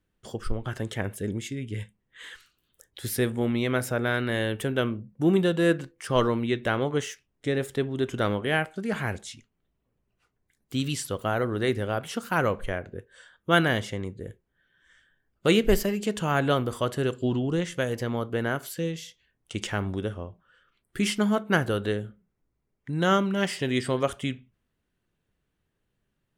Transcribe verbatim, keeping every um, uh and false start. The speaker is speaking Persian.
خب شما قطعا کنسل میشی دیگه. تو سومیه مثلا چه میدونم بو میداده، چهارمیه دماغش گرفته بوده، تو دماغی حرف زده یا هر چی، دویست تا قرار رو دیت قبلیشو خراب کرده و نشنیده. و یه پسری که تا الان به خاطر غرورش و اعتماد به نفسش که کم بوده ها پیشنهاد نداده، نم نشنیده. شما وقتی